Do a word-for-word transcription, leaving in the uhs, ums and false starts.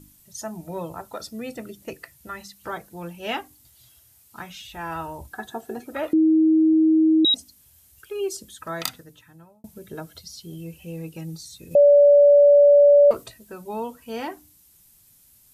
some wool. I've got some reasonably thick, nice bright wool here. I shall cut off a little bit. Please subscribe to the channel. We'd love to see you here again soon. Put the wool here.